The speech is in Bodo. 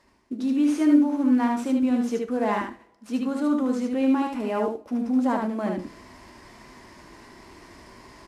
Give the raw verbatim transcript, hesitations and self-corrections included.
गिबिसिन बुहुमनां चेम्पियनशिपफोरा जिगुजौ द'जिब्रै मायथाइयाव खुंफुंजादोंमोन।